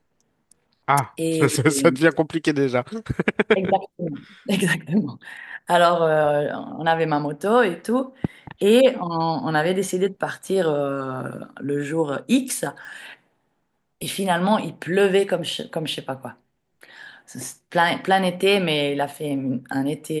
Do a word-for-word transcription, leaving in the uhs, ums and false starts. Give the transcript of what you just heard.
Ah, ça, Et ça- ça devient compliqué déjà. exactement, exactement. Alors, euh, on avait ma moto et tout, et on, on avait décidé de partir euh, le jour X, et finalement, il pleuvait comme je, comme je sais pas quoi. C'est Plein, plein été, mais il a fait un été